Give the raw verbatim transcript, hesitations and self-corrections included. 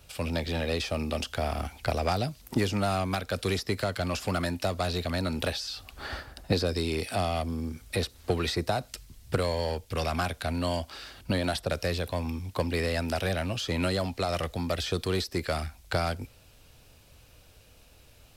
fons Next Generation doncs, que, que l'avala, i és una marca turística que no es fonamenta bàsicament en res. És a dir, um, és publicitat, però, però de marca, no, no hi ha una estratègia com, com li dèiem darrere, no? O sigui, no hi ha un pla de reconversió turística que